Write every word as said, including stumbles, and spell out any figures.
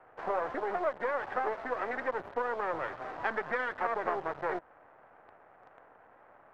Well, give me a Derek Cox. I'm going to get a spoiler alert. And the Derek Cox.